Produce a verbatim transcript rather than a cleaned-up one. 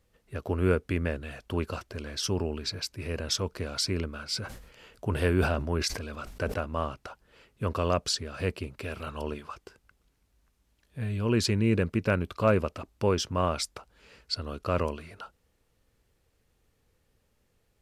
Ja kun yö pimenee, tuikahtelee surullisesti heidän sokea silmänsä, kun he yhä muistelevat tätä maata, jonka lapsia hekin kerran olivat. Ei olisi niiden pitänyt kaivata pois maasta, sanoi Karoliina.